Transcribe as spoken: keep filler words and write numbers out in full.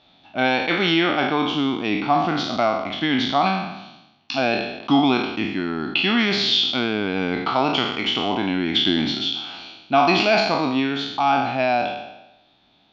Uh, every year I go to a conference about experience economy. Uh, Google it if you're curious. Uh, College of Extraordinary Experiences. Now, these last couple of years, I've had